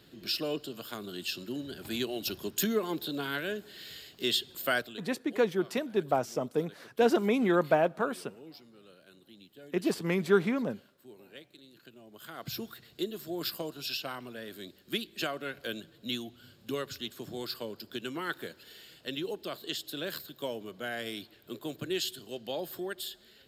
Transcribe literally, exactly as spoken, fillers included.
besloten, we gaan er iets aan doen. En via onze cultuurambtenaren is feitelijk... Just because you're tempted by something doesn't mean you're a bad person. It just means you're human. Voor een rekening genomen, ga op zoek in de Voorschotense samenleving. Wie zou er een nieuw dorpslied voor Voorschoten kunnen maken? En die opdracht is terechtgekomen bij een componist, Rob Balvoort.